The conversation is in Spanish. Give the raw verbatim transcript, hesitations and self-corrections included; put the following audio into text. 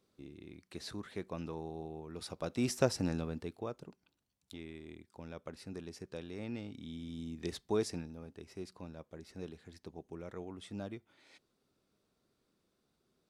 eh, que surge cuando los zapatistas en el noventa y cuatro, eh, con la aparición del E Z L N y después en el noventa y seis con la aparición del Ejército Popular Revolucionario,